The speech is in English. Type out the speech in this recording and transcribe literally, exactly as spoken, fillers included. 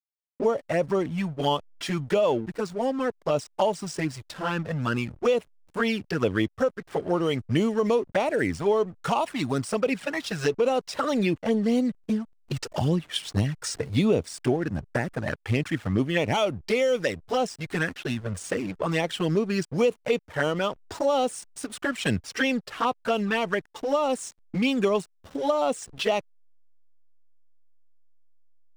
wherever you want to go, because Walmart Plus also saves you time and money with free delivery, perfect for ordering new remote batteries or coffee when somebody finishes it without telling you, and then, you know, eat all your snacks that you have stored in the back of that pantry for movie night. How dare they? Plus, you can actually even save on the actual movies with a Paramount Plus subscription. Stream Top Gun Maverick plus Mean Girls plus Jack